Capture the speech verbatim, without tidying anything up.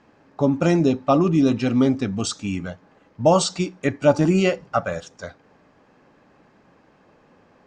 Comprende paludi leggermente boschive, boschi e praterie aperte.